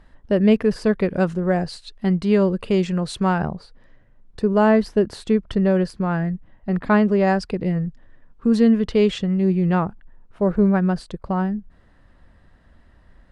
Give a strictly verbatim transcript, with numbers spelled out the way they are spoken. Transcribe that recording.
that make the circuit of the rest, and deal occasional smiles, to lives that stoop to notice mine, and kindly ask it in, whose invitation knew you not, for whom I must decline?